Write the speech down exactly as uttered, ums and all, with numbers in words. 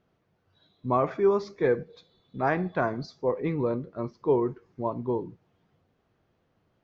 Murphy was capped nine times for England and scored one goal.